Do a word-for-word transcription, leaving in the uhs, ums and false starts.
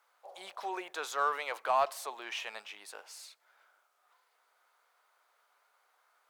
equally deserving of God's solution in Jesus.